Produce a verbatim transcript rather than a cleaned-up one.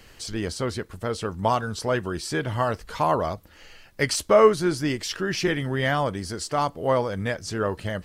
Associate Professor of Modern Slavery, Siddharth Kara, exposes the excruciating realities that Stop Oil and Net Zero campaigns